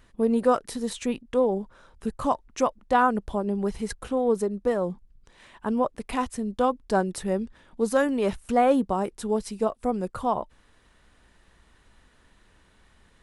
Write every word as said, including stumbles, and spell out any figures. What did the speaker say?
When he got to the street door, the cock dropped down upon him with his claws and bill, and what the cat and dog done to him was only a flay bite to what he got from the cock.